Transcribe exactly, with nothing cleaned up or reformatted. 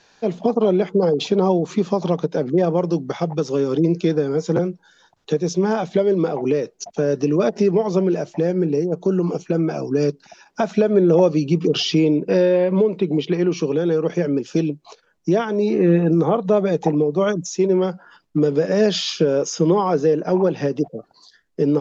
الفترة اللي احنا عايشينها وفي فترة كانت قبليها برضو بحبة صغيرين كده مثلا، كانت اسمها أفلام المقاولات. فدلوقتي معظم الأفلام اللي هي كلهم أفلام مقاولات، أفلام اللي هو بيجيب قرشين، آه، منتج مش لاقي له شغلانة يروح يعمل فيلم. يعني آه، النهاردة بقت الموضوع السينما ما بقاش آه، صناعة زي الأول هادفة.